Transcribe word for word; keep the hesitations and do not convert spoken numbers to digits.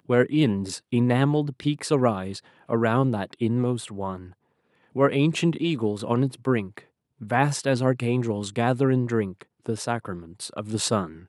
where inns enameled peaks arise around that inmost one, where ancient eagles on its brink, vast as archangels, gather and drink the sacraments of the sun.